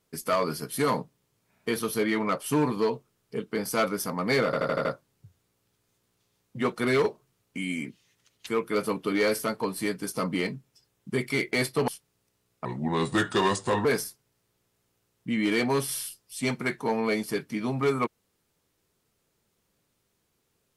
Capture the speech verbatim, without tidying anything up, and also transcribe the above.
estado de excepción. Eso sería un absurdo el pensar de esa manera. Yo creo, y creo que las autoridades están conscientes también, de que esto, algunas décadas tal vez, viviremos siempre con la incertidumbre de lo